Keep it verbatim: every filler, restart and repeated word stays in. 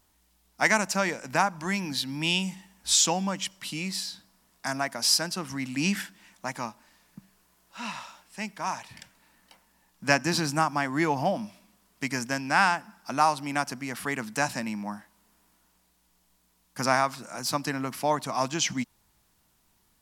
I got to tell you, that brings me so much peace and like a sense of relief, like a, oh, thank God that this is not my real home, because then that allows me not to be afraid of death anymore. Because I have something to look forward to. I'll just read